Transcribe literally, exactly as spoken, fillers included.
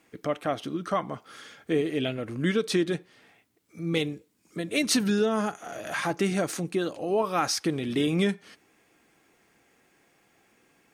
podcastet udkommer, øh, eller når du lytter til det. Men, men indtil videre har det her fungeret overraskende længe.